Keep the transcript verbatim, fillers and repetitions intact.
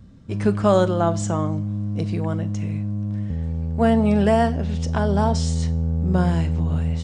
You could call it a love song if you wanted to. When you left, I lost my voice.